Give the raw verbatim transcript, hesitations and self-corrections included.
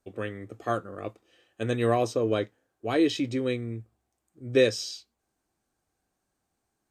will bring the partner up. And then you're also like, why is she doing this